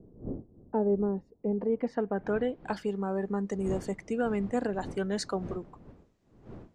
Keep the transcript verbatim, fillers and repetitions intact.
Además, Enrique Salvatore afirma haber mantenido efectivamente relaciones con Brooke.